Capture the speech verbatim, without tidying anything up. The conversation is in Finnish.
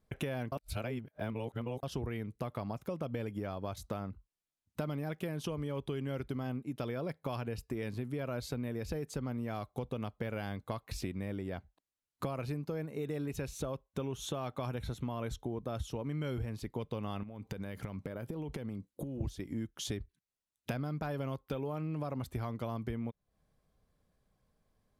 Tärkeään Asurin takamatkalta Belgiaa vastaan. Tämän jälkeen Suomi joutui nöyrtymään Italialle kahdesti, ensin vieraissa neljä seitsemän ja kotona perään kaksi neljä. Karsintojen edellisessä ottelussa kahdeksas maaliskuuta Suomi möyhensi kotonaan Montenegron peräti lukemin kuusi yksi. Tämän päivän ottelu on varmasti hankalampi, mutta